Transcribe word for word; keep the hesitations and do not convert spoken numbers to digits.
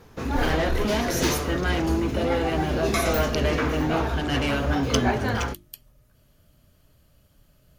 Alergiak sistema immunitarioaren erreakzio bat eragiten du janari horren kontra.